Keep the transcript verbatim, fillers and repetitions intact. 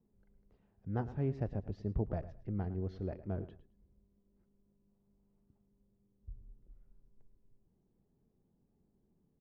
And that's how you set up a simple bet in manual select mode.